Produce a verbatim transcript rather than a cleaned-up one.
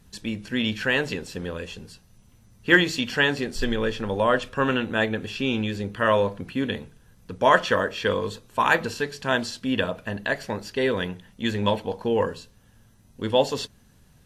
Speed three D transient simulations. Here you see transient simulation of a large permanent magnet machine using parallel computing. The bar chart shows five to six times speed up and excellent scaling using multiple cores. We've also